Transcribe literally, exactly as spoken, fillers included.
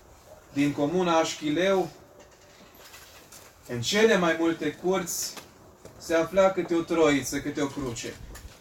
din comuna Așchileu, în cele mai multe curți, se afla câte o troiță, câte o cruce.